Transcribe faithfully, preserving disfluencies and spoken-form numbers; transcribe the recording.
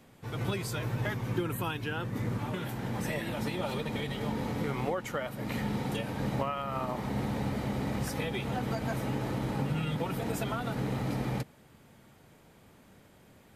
I'm pleased, sir. You're doing a fine job. Even more traffic. Yeah. Wow. It's heavy. Mm, por fin de semana.